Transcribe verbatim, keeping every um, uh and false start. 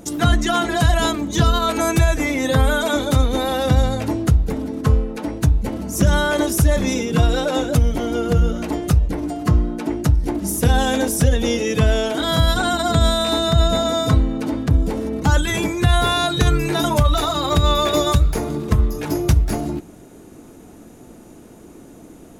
Can verem canı nedirem, seni sevirem, seni sevirem. Elinle elimle olan